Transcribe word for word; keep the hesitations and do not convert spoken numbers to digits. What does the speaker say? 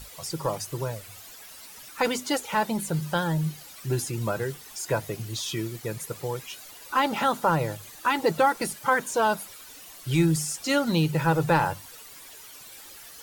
across the way. "I was just having some fun," Lucy muttered, scuffing his shoe against the porch. "I'm Hellfire. I'm the darkest parts of—" "You still need to have a bath."